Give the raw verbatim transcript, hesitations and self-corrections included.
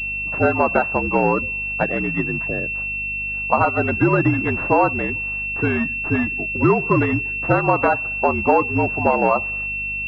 turn my back on God at any given chance. I have an ability inside me to, to willfully turn my back on God's will for my life